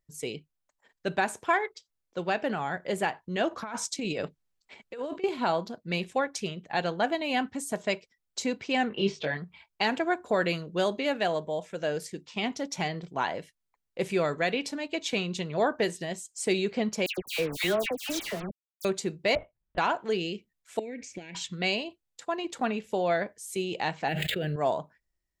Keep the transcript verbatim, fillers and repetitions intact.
See, the best part, the webinar is at no cost to you. It will be held May fourteenth at eleven a m Pacific, two p m Eastern, and a recording will be available for those who can't attend live. If you are ready to make a change in your business so you can take a real vacation, go to bit.ly forward slash May twenty twenty-four C F F to enroll.